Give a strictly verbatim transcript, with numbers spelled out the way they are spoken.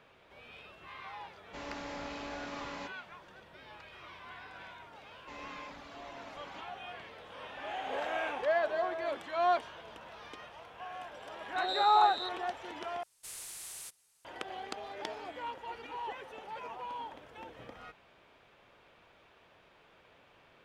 Yeah, there we go, Josh. Good, Josh.